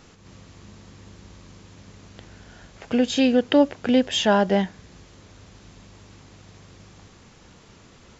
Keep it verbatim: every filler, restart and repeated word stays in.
включи ютуб клип шаде